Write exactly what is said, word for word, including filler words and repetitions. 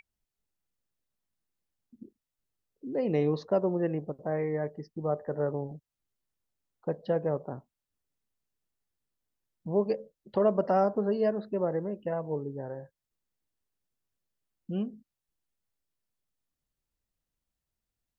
नहीं नहीं, उसका तो मुझे नहीं पता है यार, किसकी बात कर रहा हूँ। कच्चा क्या होता है वो क्या? थोड़ा बता तो सही यार, उसके बारे में क्या बोलने जा रहा है। हम्म।